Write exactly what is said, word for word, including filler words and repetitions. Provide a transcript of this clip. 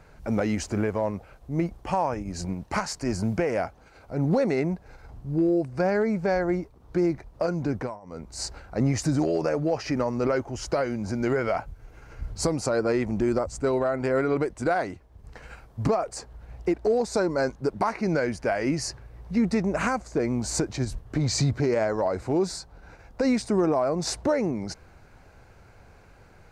and they used to live on meat pies and pasties and beer. And women wore very, very big undergarments and used to do all their washing on the local stones in the river. Some say they even do that still around here a little bit today. But it also meant that back in those days, you didn't have things such as P C P air rifles. They used to rely on springs.